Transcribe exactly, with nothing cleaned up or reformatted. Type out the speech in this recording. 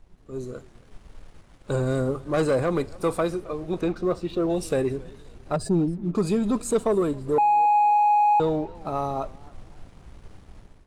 Pois é. Ah, mas é, realmente, então faz algum tempo que você não assiste algumas séries, né? Assim, inclusive do que você falou aí, de The Então, a,